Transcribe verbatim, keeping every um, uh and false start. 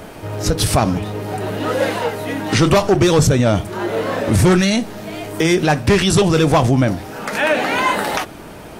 cette femme, je dois obéir au Seigneur. Venez et la guérison, vous allez voir vous-même.